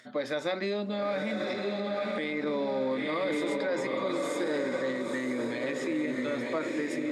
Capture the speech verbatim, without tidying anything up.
Pues ha salido nueva gente, pero no, esos clásicos eh, de, de Diomedes y en todas partes.